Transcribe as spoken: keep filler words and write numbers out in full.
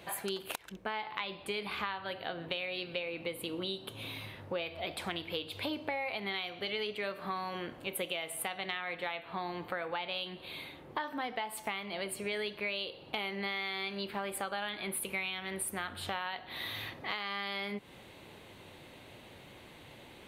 last week, but I did have like a very, very busy week with a twenty page paper, and then I literally drove home. It's like a seven hour drive home for a wedding of my best friend. It was really great, and then you probably saw that on Instagram and Snapchat, and